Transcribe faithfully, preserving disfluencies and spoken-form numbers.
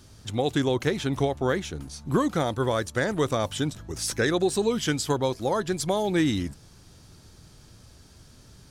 Multi-location corporations. Grucom provides bandwidth options with scalable solutions for both large and small needs.